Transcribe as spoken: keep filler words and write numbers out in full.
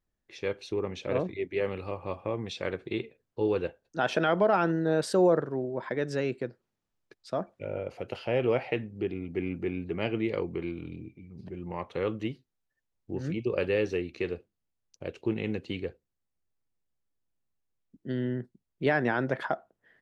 شاف صورة مش عارف اه، ايه بيعمل ها ها ها مش عارف ايه هو ده. عشان عبارة عن صور وحاجات زي كده، صح؟ آه، فتخيل واحد بال بال بالدماغ دي او بال بالمعطيات دي وفي مم. ايده أداة زي كده، هتكون ايه النتيجة؟ مم. يعني عندك حق.